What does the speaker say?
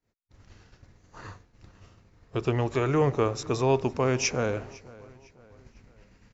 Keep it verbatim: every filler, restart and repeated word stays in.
эта мелкая аленка сказала тупая чая